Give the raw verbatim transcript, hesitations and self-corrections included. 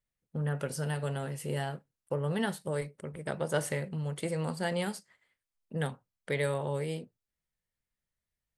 una persona con obesidad, por lo menos hoy, porque capaz hace muchísimos años, no, pero hoy